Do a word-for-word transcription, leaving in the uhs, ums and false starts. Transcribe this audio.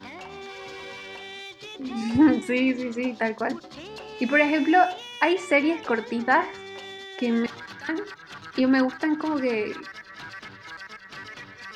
Sí, sí, sí, tal cual. Y por ejemplo, hay series cortitas que me gustan y me gustan como que